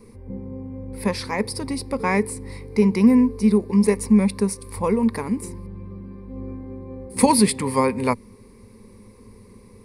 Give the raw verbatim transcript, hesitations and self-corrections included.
Verschreibst du dich bereits den Dingen, die du umsetzen möchtest, voll und ganz? Vorsicht, du Waldenlapp!